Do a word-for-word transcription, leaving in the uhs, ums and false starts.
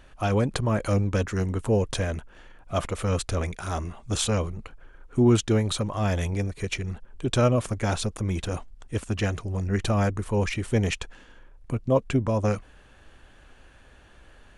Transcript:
I went to my own bedroom before ten, after first telling Anne, the servant, who was doing some ironing in the kitchen, to turn off the gas at the meter if the gentleman retired before she finished, but not to bother